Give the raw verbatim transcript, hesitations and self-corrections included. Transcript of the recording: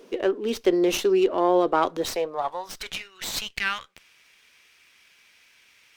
at least initially, all about the same levels? Did you seek out